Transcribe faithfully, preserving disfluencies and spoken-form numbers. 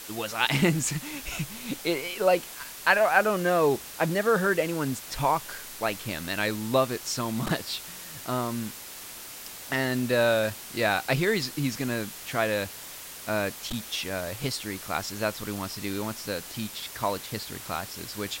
was I? it, it, like, I don't, I don't know. I've never heard anyone talk like him, and I love it so much. Um, and uh, yeah, I hear he's he's gonna try to uh, teach uh, history classes. That's what he wants to do. He wants to teach college history classes, which